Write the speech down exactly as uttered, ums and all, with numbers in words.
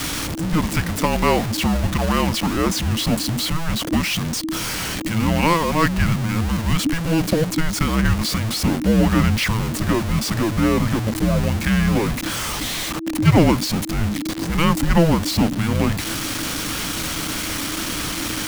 You gotta take a time out and start looking around and start asking yourself some serious questions. You know, and I, and I get it, man. Most people I talk to, I hear the same stuff. Oh, I got insurance, I got this, I got that, I got my four oh one k, like, forget all that stuff, dude. You know, forget all that stuff, man. Like,